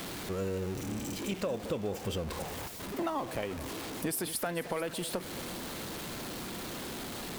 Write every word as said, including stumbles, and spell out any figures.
I to, to było w porządku. No okej. Okay. Jesteś w stanie polecić to?